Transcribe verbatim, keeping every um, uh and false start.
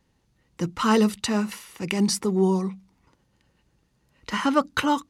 the pile of turf against the wall. To have a clock